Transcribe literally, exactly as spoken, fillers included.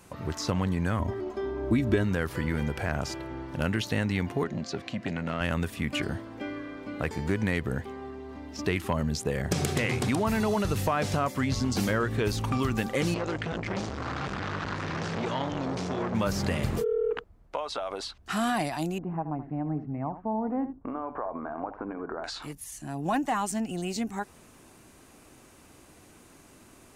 with someone you know. We've been there for you in the past and understand the importance of keeping an eye on the future. Like a good neighbor, State Farm is there. Hey, you want to know one of the five top reasons America is cooler than any other country? The all-new Ford Mustang. Post office. Hi, I need to have my family's mail forwarded. No problem, ma'am. What's the new address? It's uh, one thousand Elysian Park.